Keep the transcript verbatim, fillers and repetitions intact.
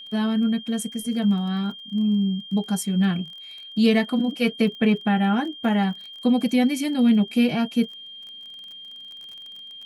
daban una clase que se llamaba mm, vocacional y era como que te preparaban para, como que te iban diciendo, bueno, ¿qué, a qué